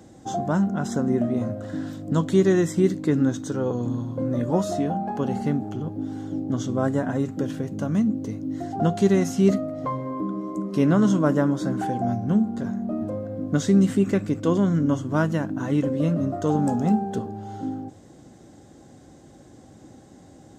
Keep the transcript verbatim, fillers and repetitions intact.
van a salir bien. No quiere decir que nuestro negocio, por ejemplo, nos vaya a ir perfectamente. No quiere decir que no nos vayamos a enfermar nunca. No significa que todo nos vaya a ir bien en todo momento.